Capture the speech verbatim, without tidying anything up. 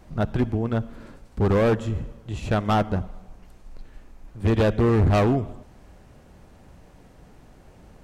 na tribuna por ordem de chamada. Vereador Raul.